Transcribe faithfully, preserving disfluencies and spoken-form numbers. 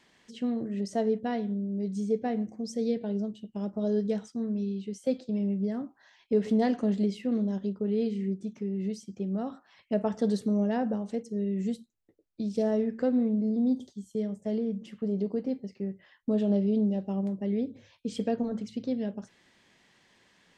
Je ne savais pas, il me disait pas, il me conseillait par exemple sur, par rapport à d'autres garçons, mais je sais qu'il m'aimait bien. Et au final, quand je l'ai su, on en a rigolé, je lui ai dit que juste c'était mort. Et à partir de ce moment-là, bah, en fait, euh, juste, il y a eu comme une limite qui s'est installée du coup des deux côtés, parce que moi j'en avais une, mais apparemment pas lui. Et je sais pas comment t'expliquer, mais à partir